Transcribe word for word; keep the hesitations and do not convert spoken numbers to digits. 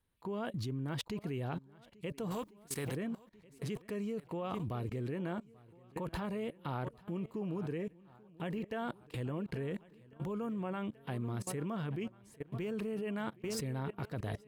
ᱠᱚᱣᱟᱜ ᱡᱤᱢᱱᱟᱥᱴᱤᱠ ᱨᱮᱭᱟᱜ ᱮᱛᱚᱦᱚᱵ ᱥᱮᱫᱨᱮᱱ ᱡᱤᱛᱠᱟᱹᱨᱤᱭᱟᱹ ᱠᱚᱣᱟᱜ ᱵᱟᱨᱜᱮᱞ ᱨᱮᱱᱟᱜ ᱠᱚᱴᱷᱟᱨᱮ ᱟᱨ ᱩᱱᱠᱩ ᱢᱩᱫᱽᱨᱮ ᱟᱹᱰᱤᱴᱟᱜ ᱠᱷᱮᱞᱳᱸᱰ ᱨᱮ ᱵᱚᱞᱚᱱ ᱢᱟᱲᱟᱝ ᱟᱭᱢᱟ ᱥᱮᱨᱢᱟ ᱦᱟᱹᱵᱤᱡ ᱵᱮᱞ ᱨᱮ ᱨᱮᱱᱟᱜ ᱥᱮᱬᱟ ᱟᱠᱟᱫᱟᱭ ᱾